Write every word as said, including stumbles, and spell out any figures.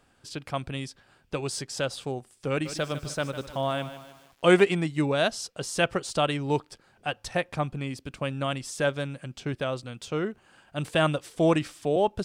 listed companies that was successful thirty-seven percent of the time. Over in the U S, a separate study looked at tech companies between ninety-seven and two thousand two and found that forty-four